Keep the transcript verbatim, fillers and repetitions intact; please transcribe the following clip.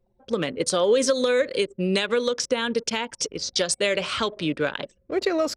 It's always alert. It never looks down to text. It's just there to help you drive. Weren't you a little